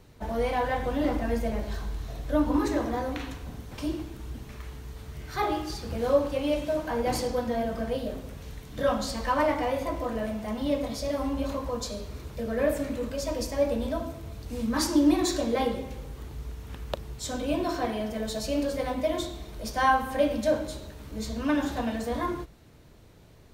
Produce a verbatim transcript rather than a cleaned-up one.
Poder hablar con él a través de la reja. Ron, ¿cómo has logrado? ¿Qué? Harry se quedó boquiabierto al darse cuenta de lo que veía. Ron sacaba la cabeza por la ventanilla trasera de un viejo coche de color azul turquesa que estaba detenido ni más ni menos que en el aire. Sonriendo Harry desde los asientos delanteros estaba Fred y George, los hermanos gemelos de Ron.